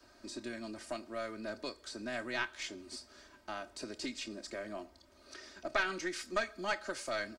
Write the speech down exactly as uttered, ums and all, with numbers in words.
are doing on the front row and their books and their reactions uh, to the teaching that's going on. A boundary microphone